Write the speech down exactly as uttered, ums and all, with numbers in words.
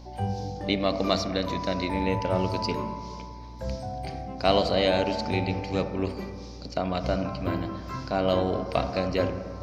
lima koma sembilan juta dinilai terlalu kecil. Kalau saya harus keliling dua puluh kecamatan gimana? Kalau Pak Ganjar